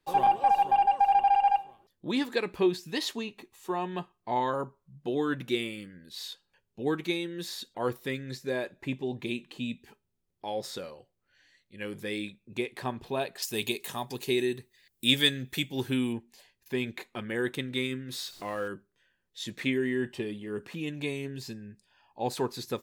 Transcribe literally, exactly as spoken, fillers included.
We have got a post this week from our board games. Board games are things that people gatekeep also. You know, they get complex, they get complicated. Even people who think American games are superior to European games and all sorts of stuff